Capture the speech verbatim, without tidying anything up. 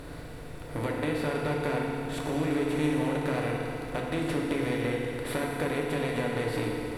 ਵੱਡੇ ਸਰ ਦਾ ਘਰ ਸਕੂਲ ਵਿੱਚ ਹੀ ਹੋਣ ਕਾਰਨ ਅੱਧੀ ਛੁੱਟੀ ਵੇਲੇ ਸਰ ਘਰ ਚਲੇ ਜਾਂਦੇ ਸੀ।